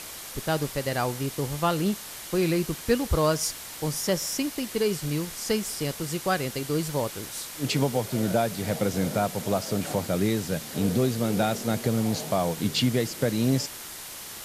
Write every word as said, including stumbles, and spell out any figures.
O deputado federal Vitor Valim foi eleito pelo P R O S com sessenta e três mil seiscentos e quarenta e dois votos. Eu tive a oportunidade de representar a população de Fortaleza em dois mandatos na Câmara Municipal e tive a experiência